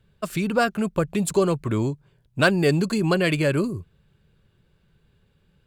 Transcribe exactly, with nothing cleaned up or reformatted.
నా ఫీడ్బ్యాక్ను పట్టించుకోనప్పుడు నన్నెందుకు ఇమ్మని అడిగారు?